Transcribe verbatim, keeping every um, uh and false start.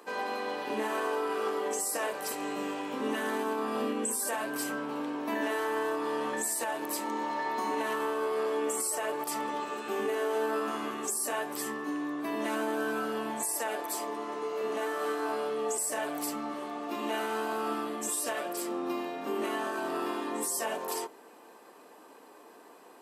Nam Sat, Nam Sat, Nam Sat, Nam Sat, Nam Sat, Nam Sat, Nam Sat, Nam Sat, Nam Sat.